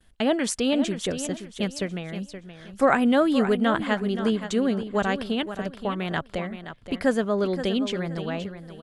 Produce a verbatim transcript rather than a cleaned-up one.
I understand you, Joseph, answered Mary, for I know you would not have me leave doing what I can for the poor man up there, because of a little danger in the way.